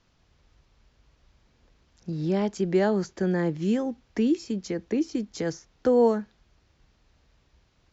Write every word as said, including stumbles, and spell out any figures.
я тебя установил тысяча тысяча сто